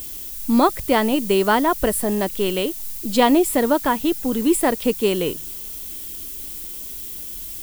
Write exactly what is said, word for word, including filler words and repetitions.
मग त्याने देवाला प्रसन्न केले, ज्याने सर्व काही पूर्वीसारखे केले.